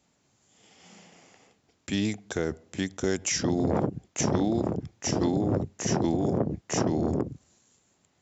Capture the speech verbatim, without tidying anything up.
пика пикачу чу чу чу чу